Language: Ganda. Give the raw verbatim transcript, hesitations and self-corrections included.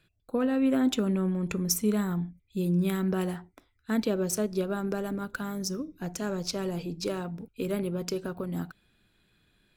kw'olabira nti ono omuntu musiraamu ye nnyambala, anti abasajja bambala makanzu ate abakyala hijaabu era ne bateekako n'aka